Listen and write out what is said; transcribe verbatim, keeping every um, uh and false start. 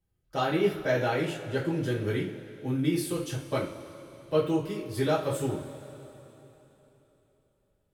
تاریخ پیدائش یکم جنوری انیس سو چھپن، پتوکی ضلع قصور